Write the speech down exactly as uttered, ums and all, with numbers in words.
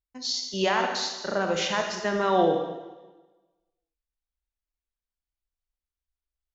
i arcs rebaixats de maó.